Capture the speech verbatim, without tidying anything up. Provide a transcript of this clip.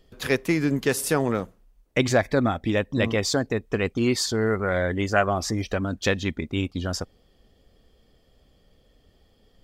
traiter d'une question, là. Exactement. Puis la, la mmh. question était traitée sur euh, les avancées, justement, de ChatGPT, intelligence artificielle.